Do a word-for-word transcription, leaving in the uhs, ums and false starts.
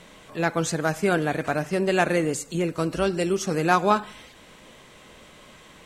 La conservación, la reparación de las redes y el control del uso del agua